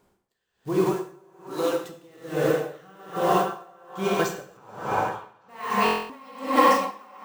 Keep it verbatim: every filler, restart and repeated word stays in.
We would learn together how God gives us the